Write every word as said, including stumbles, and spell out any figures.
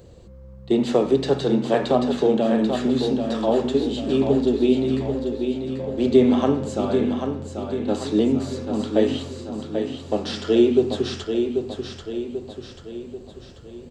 Den verwitterten Brettern vor deinen Füßen traute ich ebenso wenig wie dem Handseil, das links und rechts von Strebe zu Strebe zu Strebe zu Strebe zu Strebe